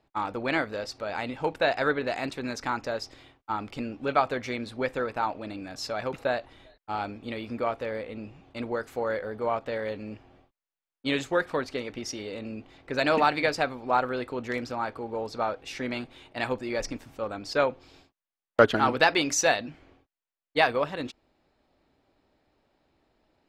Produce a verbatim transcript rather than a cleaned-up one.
uh, the winner of this. But I hope that everybody that entered in this contest um, can live out their dreams with or without winning this. So I hope that um, you know, you can go out there and, and work for it, or go out there and, you know, just work towards getting a P C. And because I know a lot of you guys have a lot of really cool dreams and a lot of cool goals about streaming, and I hope that you guys can fulfill them. So uh, with that being said, yeah, go ahead and